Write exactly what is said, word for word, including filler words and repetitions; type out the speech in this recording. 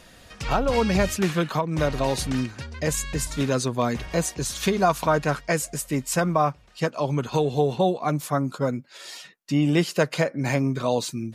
Hallo und herzlich willkommen da draußen. Es ist wieder soweit. Es ist Fehlerfreitag. Es ist Dezember. Ich hätte auch mit Ho, Ho, Ho anfangen können. Die Lichterketten hängen draußen.